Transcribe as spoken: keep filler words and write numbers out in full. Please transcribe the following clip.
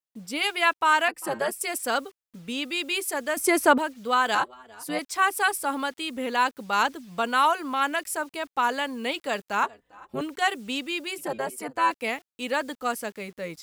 जे व्यापारक सदस्यसभ बीबीबी सदस्यसभक द्वारा स्वेच्छासँ सहमति भेलाक बाद बनाओल मानकसभकेँ पालन नहि करताह हुनकर बीबीबी सदस्यताकेँ ई रद्द कऽ सकैत अछि।